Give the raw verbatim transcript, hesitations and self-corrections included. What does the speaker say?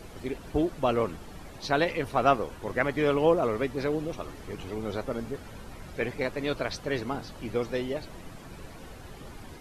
Es decir, pu balón. Sale enfadado porque ha metido el gol a los veinte segundos, a los dieciocho segundos exactamente, pero es que ha tenido otras tres más y dos de ellas